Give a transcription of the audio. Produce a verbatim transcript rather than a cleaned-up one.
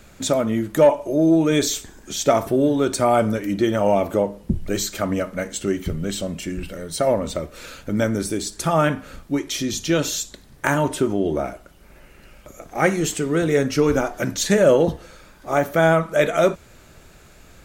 Son, you've got all this stuff all the time that you didn't know, oh, I've got this coming up next week and this on Tuesday and so on and so on. And then there's this time which is just out of all that. I used to really enjoy that until I found they'd open